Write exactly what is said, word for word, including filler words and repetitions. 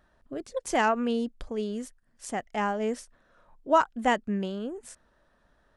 Would you tell me, please, said Alice, what that means?